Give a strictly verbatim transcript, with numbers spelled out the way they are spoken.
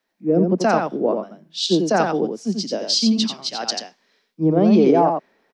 原不在乎我们，是在乎自己的心肠狭窄。你们也要